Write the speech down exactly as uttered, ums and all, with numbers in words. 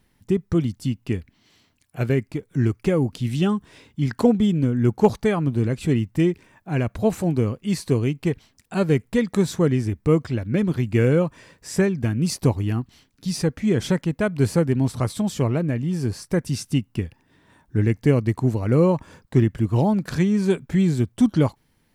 politique. Avec le chaos qui vient, il combine le court terme de l'actualité à la profondeur historique avec, quelles que soient les époques, la même rigueur, celle d'un historien qui s'appuie à chaque étape de sa démonstration sur l'analyse statistique. Le lecteur découvre alors que les plus grandes crises puisent toute leur